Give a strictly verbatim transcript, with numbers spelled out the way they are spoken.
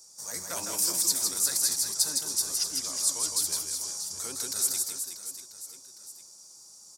Weiter um fünfzig oder sechzig Prozent unserer Spüler aus Holz wären, könnte das nicht.